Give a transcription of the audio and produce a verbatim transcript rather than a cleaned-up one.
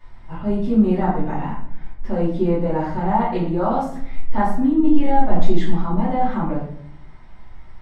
آقایی که میره ببره تا اینکه بالاخره الیاس تصمیم میگیره و چشم محمد همراه